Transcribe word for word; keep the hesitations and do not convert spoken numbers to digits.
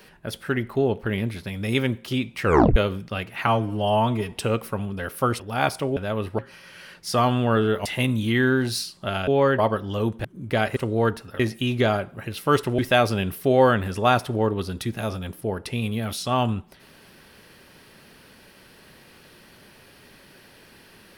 That's pretty cool, pretty interesting. They even keep track of like how long it took from their first to last award. That was some were ten years. Uh, award. Robert Lopez got his award to his he got his first award in two thousand four, and his last award was in two thousand fourteen. You have some.